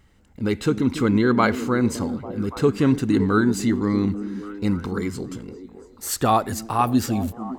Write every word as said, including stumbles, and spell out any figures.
And they took him to a nearby friend's home, and they took him to the emergency room in Brazelton. Scott is obviously